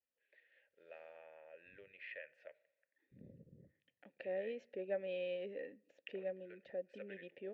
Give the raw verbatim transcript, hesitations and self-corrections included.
la, l'onniscienza. Ok, spiegami, spiegami, cioè dimmi di più.